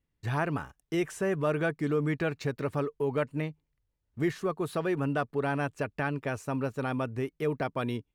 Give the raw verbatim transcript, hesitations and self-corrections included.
झारमा एक सय वर्ग किलोमिटर क्षेत्रफल ओगट्ने विश्वको सबैभन्दा पुराना चट्टानका संरचनामध्ये एउटा पनि